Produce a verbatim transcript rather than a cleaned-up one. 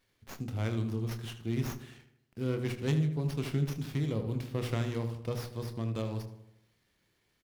letzten Teil unseres Gesprächs. Äh, wir sprechen über unsere schönsten Fehler und wahrscheinlich auch das, was man daraus